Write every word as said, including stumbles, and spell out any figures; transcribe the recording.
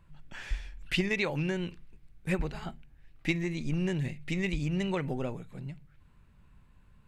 비늘이 없는 회보다 비늘이 있는 회, 비늘이 있는 걸 먹으라고 했거든요.